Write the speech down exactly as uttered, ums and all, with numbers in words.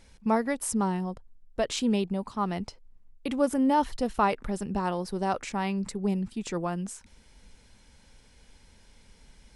Margaret smiled, but she made no comment. It was enough to fight present battles without trying to win future ones.